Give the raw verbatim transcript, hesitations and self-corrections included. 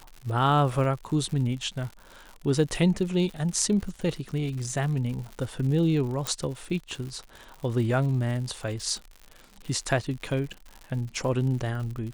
Mavra Kuzminichna was attentively and sympathetically examining the familiar Rostov features of the young man's face, his tattered coat and trodden-down boots.